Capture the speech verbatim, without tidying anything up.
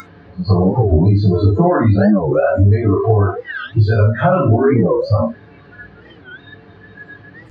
So local police and those authorities, I know that. He made a report. He said, I'm kind of worried about something.